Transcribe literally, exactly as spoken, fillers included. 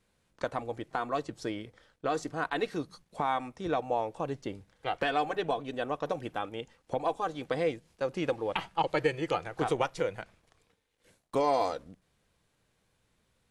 กระทำความผิดตามร้อยสิบสี่ร้อยสิบห้าอันนี้คือความที่เรามองข้อเท็จจริงแต่เราไม่ได้บอกยืนยันว่าก็ต้องผิดตามนี้ผมเอาข้อเท็จจริงไปให้เจ้าที่ตำรวจเอาประเด็นนี้ก่อนนะคุณสุวัสดิ์เชิญฮะก็